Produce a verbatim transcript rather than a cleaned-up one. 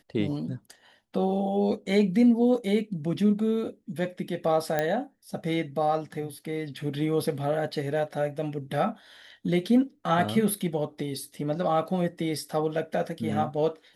ठीक हम्म, है। तो एक दिन वो एक बुजुर्ग व्यक्ति के पास आया। सफेद बाल थे उसके, झुर्रियों से भरा चेहरा था, एकदम बुढ़ा। लेकिन आंखें हाँ। उसकी बहुत तेज थी, मतलब आंखों में तेज था, वो लगता था कि हाँ हम्म। बहुत